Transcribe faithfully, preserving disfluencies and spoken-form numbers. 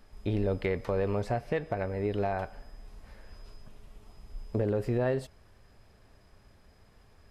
Y lo que podemos hacer para medir la velocidad es